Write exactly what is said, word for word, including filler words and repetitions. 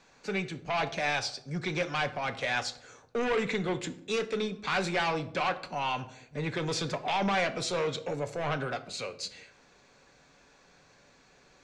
listening to podcasts, you can get my podcast, or you can go to anthony pazziali dot com and you can listen to all my episodes, over four hundred episodes.